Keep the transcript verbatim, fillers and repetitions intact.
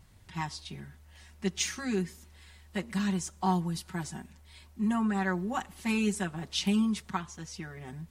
past year. The truth that God is always present. No matter what phase of a change process you're in,